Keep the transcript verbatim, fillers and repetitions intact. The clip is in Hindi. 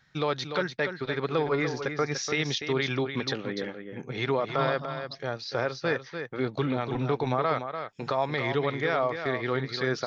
लॉजिकल टाइप होती है, मतलब वही लगता है कि सेम स्टोरी लूप में चल रही है। हीरो आता है शहर से, गुंडों को मारा, गांव में हीरो बन गया, और फिर हीरोइन से